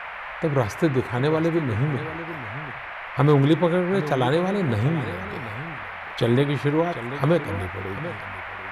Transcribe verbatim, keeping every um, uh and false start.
तब रास्ते दिखाने वाले भी नहीं मिलेंगे, हमें उंगली पकड़ के चलाने वाले नहीं मिलेंगे। चलने की शुरुआत हमें करनी पड़ेगी।